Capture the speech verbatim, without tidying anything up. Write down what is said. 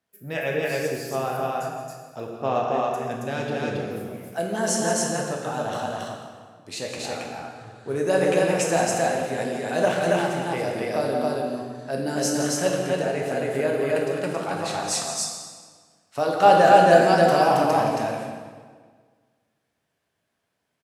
نعرف صفات القائد الناجح. الناس ناس لا تقع على خطأ بشكل عام، ولذلك أنا أستعرف يعني على اختلاف القيادة. قال قال الناس تختلف في تعريف القيادة وتتفق على شخص. فالقادة ما تراهم تعرف